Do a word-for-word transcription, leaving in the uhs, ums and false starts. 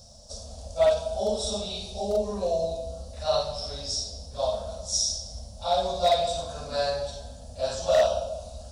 but also the overall country's governance. I would like to commend as well